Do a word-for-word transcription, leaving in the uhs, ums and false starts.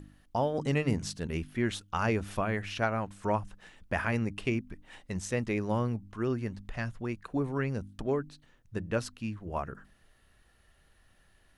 All in an instant a fierce eye of fire shot out froth behind the cape and sent a long, brilliant pathway quivering athwart the dusky water.